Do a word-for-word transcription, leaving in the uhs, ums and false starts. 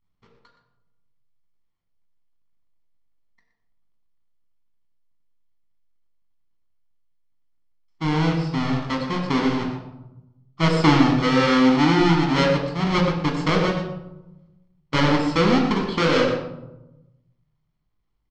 Sim, sim, com certeza. Assim, é, ele leva tudo na reflexão, né? Então ele sempre quer